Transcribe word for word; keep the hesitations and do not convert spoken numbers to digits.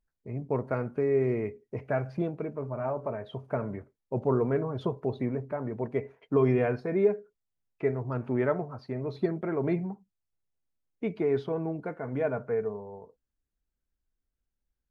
Es importante estar siempre preparado para esos cambios, o por lo menos esos posibles cambios, porque lo ideal sería que nos mantuviéramos haciendo siempre lo mismo y que eso nunca cambiara, pero